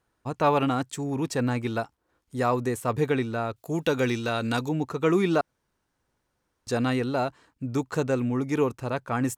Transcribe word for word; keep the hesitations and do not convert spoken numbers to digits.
ವಾತಾವರಣ ಚೂರೂ ಚೆನ್ನಾಗಿಲ್ಲ. ಯಾವ್ದೇ ಸಭೆಗಳಿಲ್ಲ, ಕೂಟಗಳಿಲ್ಲ, ನಗುಮುಖಗಳೂ ಇಲ್ಲ. ಜನ ಎಲ್ಲ ದುಃಖದಲ್ಲ್ ಮುಳ್ಗಿರೋರ್ ಥರ ಕಾಣಿಸ್ತಾರೆ.